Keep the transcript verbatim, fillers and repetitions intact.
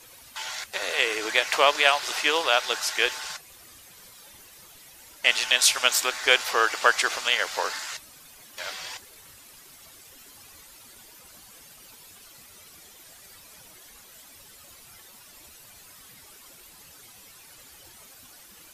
Okay, we got twelve gallons of fuel. That looks good. Engine instruments look good for departure from the airport. Yeah.